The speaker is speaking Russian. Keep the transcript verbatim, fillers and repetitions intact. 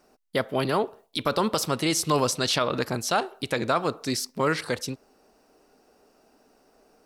Я понял. И потом посмотреть снова с начала до конца, и тогда вот ты сможешь картинку.